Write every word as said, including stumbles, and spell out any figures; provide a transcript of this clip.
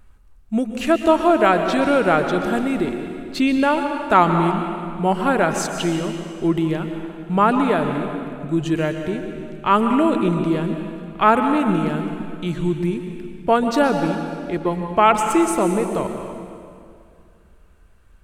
ମୁଖ୍ୟତଃ ରାଜ୍ୟର ରାଜଧାନୀରେ ଚୀନା, Tamil, ମହାରାଷ୍ଟ୍ରୀୟ, Odia, Malayali, Gujarati, Anglo Indian, Armenian, ଇହୁଦୀ, Punjabi ଏବଂ ପାର୍ସୀ ସମେତ